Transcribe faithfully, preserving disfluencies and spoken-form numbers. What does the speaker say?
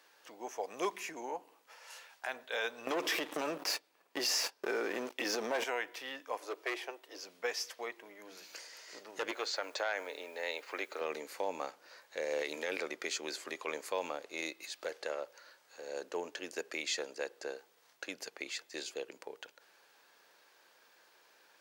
to go for no cure, and uh, no treatment is uh, in is a majority of the patient is the best way to use it. Yeah, that. Because sometimes in, uh, in follicular lymphoma, uh, in elderly patients with follicular lymphoma, it is better uh, don't treat the patient that uh, treat the patient. This is very important.